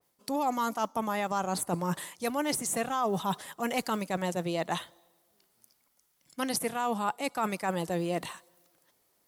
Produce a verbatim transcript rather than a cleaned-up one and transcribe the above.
tuhoamaan, tappamaan ja varastamaan. Ja monesti se rauha on eka, mikä meiltä viedään. Monesti rauha on eka, mikä meiltä viedään.